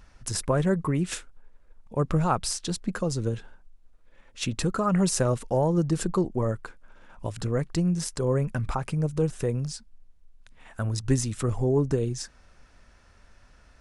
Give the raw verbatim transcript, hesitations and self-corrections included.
Despite her grief, or perhaps just because of it, she took on herself all the difficult work of directing the storing and packing of their things, and was busy for whole days.